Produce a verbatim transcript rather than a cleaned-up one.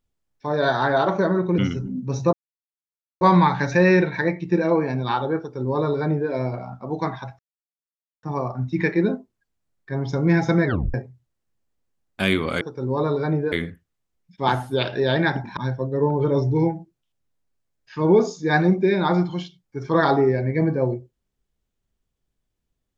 فهيعرفوا يعملوا كل ده، مم. بس طبعا مع خسائر حاجات كتير قوي. يعني العربيه بتاعت الولد الغني ده، آه، ابوه كان حاططها انتيكه كده، كان مسميها ساميه ايوه ايوه. بتاعت الولد الغني ده. ايوه فهت- يا عيني هتت- هيفجروها من غير قصدهم. فبص يعني انت ايه، انا عايز تخش تتفرج عليه، يعني جامد قوي.